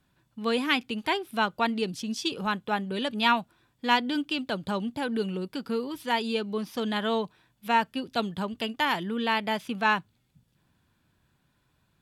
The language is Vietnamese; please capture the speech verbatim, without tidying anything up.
Với hai tính cách và quan điểm chính trị hoàn toàn đối lập nhau là đương kim tổng thống theo đường lối cực hữu Jair Bolsonaro và cựu tổng thống cánh tả Lula da Silva.